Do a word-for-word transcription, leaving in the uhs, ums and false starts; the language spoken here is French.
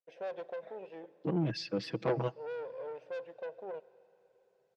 Au choix de concours, j'ai eu. Non, mais ça, c'est pas vrai. Au, au choix du concours.